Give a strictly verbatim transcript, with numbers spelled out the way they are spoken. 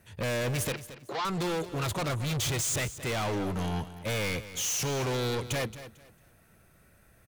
Eh, mister, quando una squadra vince sette a uno è solo, cioè